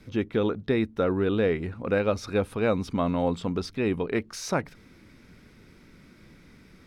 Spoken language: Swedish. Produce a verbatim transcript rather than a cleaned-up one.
Logical Data Relay och deras referensmanual som beskriver exakt